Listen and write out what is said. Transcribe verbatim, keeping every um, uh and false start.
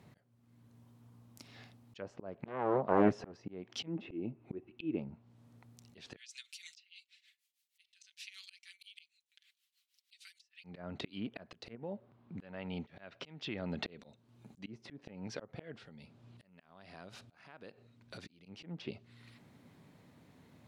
Just like now, I associate kimchi with eating. If there is no kimchi, it doesn't feel like I'm eating. If I'm sitting down to eat at the table, then I need to have kimchi on the table. These two things are paired for me, and now I have a habit of eating kimchi.